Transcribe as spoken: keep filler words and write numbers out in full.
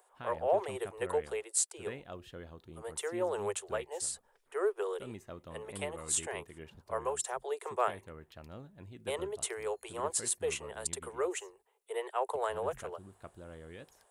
Hi, are all made of nickel-plated steel, Today, I'll show you how to a material in which lightness, durability, and mechanical strength are most happily combined, and a material beyond suspicion as to corrosion in an alkaline electrolyte.